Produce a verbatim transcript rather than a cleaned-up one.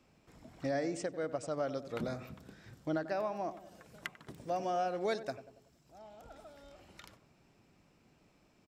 Y ahí se puede pasar para el otro lado. Bueno, acá vamos, vamos a dar vuelta.